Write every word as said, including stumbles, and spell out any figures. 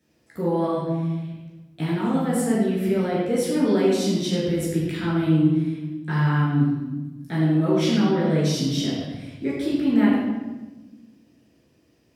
Cool. And all of a sudden you feel like this relationship is becoming um, an emotional relationship. You're keeping that